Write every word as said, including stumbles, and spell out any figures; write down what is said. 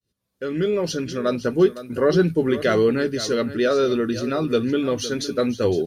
El mil nou-cents noranta-vuit, Rosen publicava una edició ampliada de l'original del mil nou-cents setanta-u.